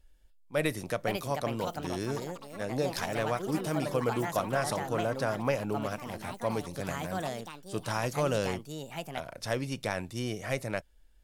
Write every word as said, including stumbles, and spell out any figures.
ไม่ได้ถึงกับเป็นข้อกำหนดหรือเงื่อนไขอะไรว่าอุ๊ยถ้ามีคนมาดูก่อนหน้าสองคนแล้วจะไม่อนุมัตินะครับก็ไม่ถึงขนาดนั้นสุดท้ายก็เลยใช้วิธีการที่ให้ธนาคาร